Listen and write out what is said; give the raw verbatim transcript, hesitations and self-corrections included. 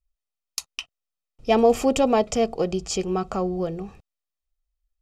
Yamo futo matek odiechieng' ma kawuono